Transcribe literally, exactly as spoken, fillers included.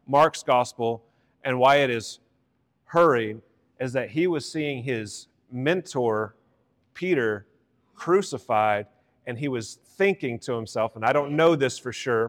Mark's gospel and why it is hurried is that he was seeing his mentor, Peter, crucified, and he was thinking to himself, and I don't know this for sure,